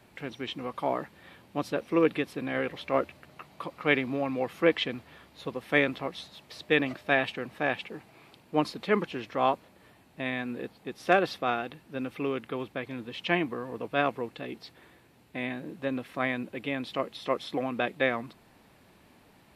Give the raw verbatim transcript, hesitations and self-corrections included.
transmission of a car. Once that fluid gets in there, it'll start creating more and more friction, so the fan starts spinning faster and faster. Once the temperatures drop and it, it's satisfied, then the fluid goes back into this chamber, or the valve rotates, and then the fan again starts starts slowing back down.